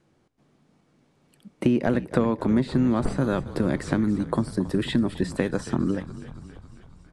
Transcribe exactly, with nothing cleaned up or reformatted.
The Electoral Commission was set up to examine the constitution of the State Assembly.